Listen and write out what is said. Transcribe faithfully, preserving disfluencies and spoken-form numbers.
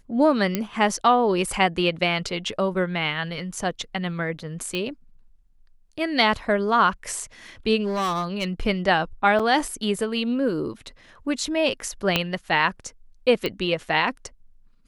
Woman has always had the advantage over man in such an emergency, in that her locks, being long and pinned up, are less easily moved, which may explain the fact, if it be a fact,